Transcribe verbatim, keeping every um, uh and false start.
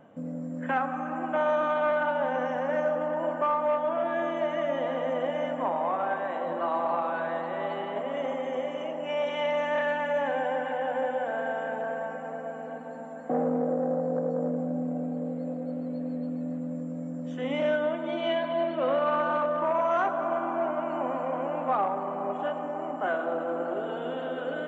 Khắp nơi nói mọi loài nghe, siêu nhiên vừa thoát vòng sinh tử.